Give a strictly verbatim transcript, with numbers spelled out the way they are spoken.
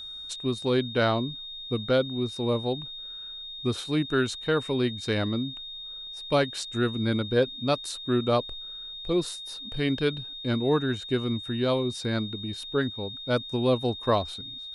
was laid down, the bed was leveled, the sleepers carefully examined, spikes driven in a bit, nuts screwed up, posts painted, and orders given for yellow sand to be sprinkled at the level crossings.